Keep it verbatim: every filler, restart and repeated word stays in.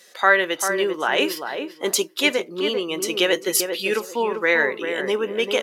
part of its, part new, of its life, new life and to give it meaning and to give it this beautiful, beautiful rarity. rarity. And they would make it